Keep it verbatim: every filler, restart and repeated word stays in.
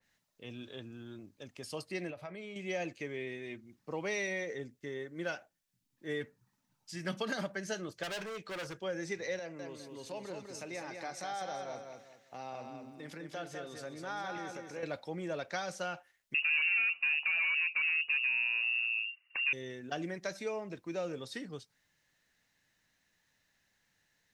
el, el, el que sostiene la familia, el que provee, el que, mira, eh, si nos ponemos a pensar en los cavernícolas, se puede decir, eran los, los hombres los que salían a cazar, a, a, a enfrentarse a los animales, a traer la comida a la casa. Eh, la alimentación, del cuidado de los hijos.